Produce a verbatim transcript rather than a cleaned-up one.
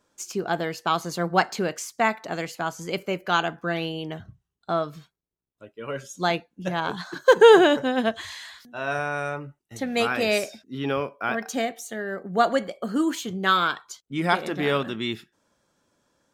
to other spouses or what to expect other spouses if they've got a brain of like yours. Like, yeah. um, to make advice. it, you know, I, or tips or what would, who should not. You have to be able to be